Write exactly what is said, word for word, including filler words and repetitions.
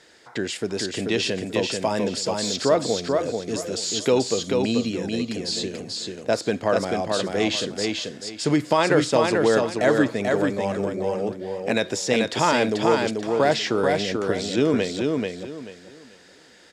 for this condition, for this condition folks find folks themselves find struggling, struggling with is the scope of scope media, of media they, consume. they consume. That's been part, That's of, my been part of my observations. So we find so ourselves we find aware of everything, everything going, on, going on in the world, and at the same, and at the time, same time, the world is pressuring and presuming